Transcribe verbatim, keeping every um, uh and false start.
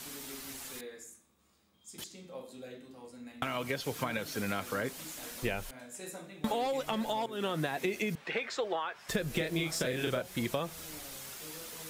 sixteenth of July two thousand nineteen. I don't know, I guess we'll find out soon enough, right? Yeah. Uh, say something. All I'm all in on that. It, it takes a lot to get me excited about FIFA.